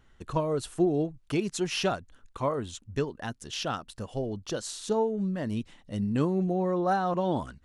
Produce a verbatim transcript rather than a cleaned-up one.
The car is full, gates are shut, cars built at the shops to hold just so many and no more allowed on.